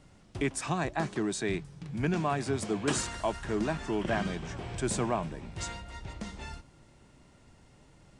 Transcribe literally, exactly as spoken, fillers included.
Its high accuracy minimizes the risk of collateral damage to surroundings.